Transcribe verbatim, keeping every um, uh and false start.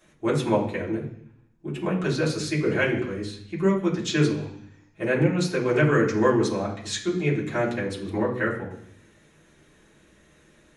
One small cabinet, which might possess a secret hiding place, he broke with a chisel, and I noticed that whenever a drawer was locked, his scrutiny of the contents was more careful.